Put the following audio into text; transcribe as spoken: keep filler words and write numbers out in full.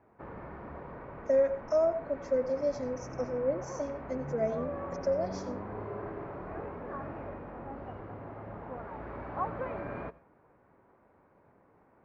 There are cultural divisions over rinsing and drying after washing.